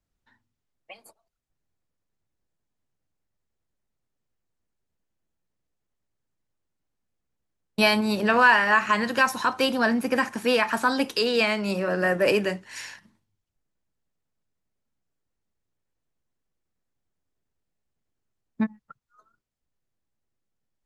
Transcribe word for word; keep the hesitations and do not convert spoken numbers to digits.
يعني اللي هو هنرجع صحاب تاني، ولا انت كده اختفيتي؟ حصل لك ايه يعني؟ ولا ده ايه ده؟